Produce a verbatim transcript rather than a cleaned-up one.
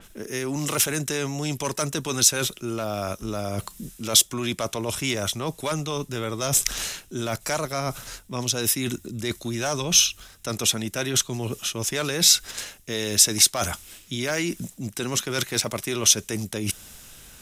eh, un referente muy importante puede ser la, la, las pluripatologías, ¿no? Cuando de verdad la carga, vamos a decir, de cuidados, tanto sanitarios como sociales, eh, se dispara. Y ahí tenemos que ver que es a partir de los setenta y